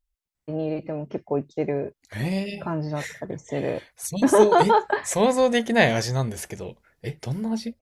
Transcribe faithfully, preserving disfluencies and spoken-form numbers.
に入れても結構いけるええ、感じだったりする。想像、え、想像できない味なんですけど。え、どんな味？